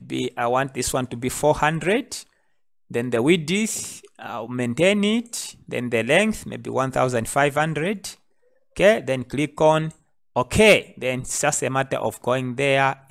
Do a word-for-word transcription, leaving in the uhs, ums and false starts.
be, I want this one to be four hundred. Then the width, I'll maintain it. Then the length, maybe one thousand five hundred. Okay, then click on OK. Then it's just a matter of going there